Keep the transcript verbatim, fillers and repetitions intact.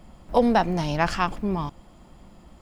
อมแบบไหนล่ะคะคุณหมอ